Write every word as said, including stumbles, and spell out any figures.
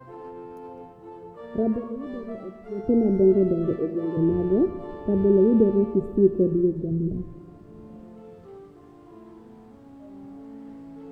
Rabolo yudore e puothe madongo dongo e gwenge magwa. Rabolo yudore Kisii kod Uganda.